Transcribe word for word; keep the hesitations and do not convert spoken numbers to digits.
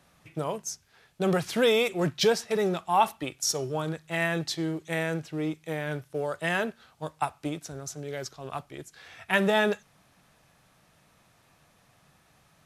notes. Number three, we're just hitting the offbeats. So one and two and three and four and, or upbeats. I know some of you guys call them upbeats. And then